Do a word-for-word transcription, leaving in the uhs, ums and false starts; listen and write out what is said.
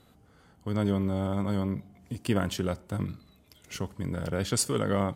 hogy nagyon, nagyon kíváncsi lettem sok mindenre. És ez főleg a